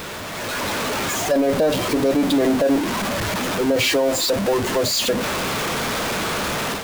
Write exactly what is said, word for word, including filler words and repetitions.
Senator Hillary Clinton in a show of support for strict